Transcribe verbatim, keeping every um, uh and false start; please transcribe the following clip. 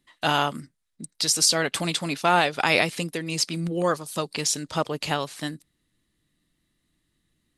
um, just the start of twenty twenty-five. I, I think there needs to be more of a focus in public health and